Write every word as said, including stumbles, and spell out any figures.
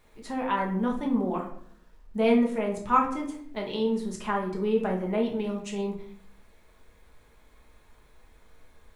and nothing more. Then the friends parted, and Ames was carried away by the night mail train